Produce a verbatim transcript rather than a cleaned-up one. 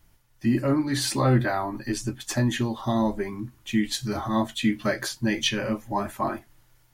The only slowdown is the potential halving due to the half-duplex nature of Wi-Fi.